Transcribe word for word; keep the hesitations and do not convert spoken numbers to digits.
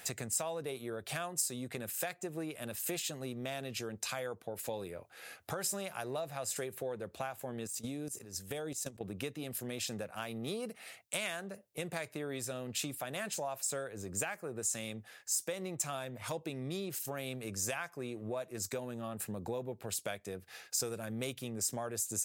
to consolidate your accounts so you can effectively and efficiently manage your entire portfolio. Personally, I love how straightforward their platform is to use. It is very simple to get the information that I need, and Impact Theory's own chief financial officer is exactly the same, spending time helping me frame exactly what is going on from a global perspective so that I'm making the smartest decisions